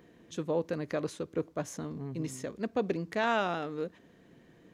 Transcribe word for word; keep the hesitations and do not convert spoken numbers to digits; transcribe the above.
De volta naquela sua preocupação uhum. inicial. Não é para brincar...